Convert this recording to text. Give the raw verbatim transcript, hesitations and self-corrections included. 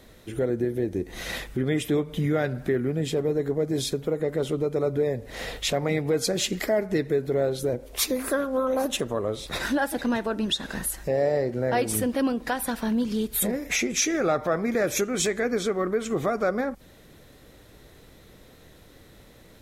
școală de fete. Primește opt ioani pe lună și abia dacă poate să se întoarcă acasă odată la doi ani. Și am mai învățat și carte pentru asta. Ce că la ce folos? Lasă că mai vorbim și acasă. Ei, la... Aici suntem în casa familiei Țu. E? Și ce? La familia Țu nu se cade să vorbesc cu fata mea?